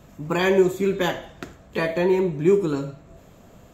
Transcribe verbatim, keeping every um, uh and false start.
brand new seal pack titanium blue color.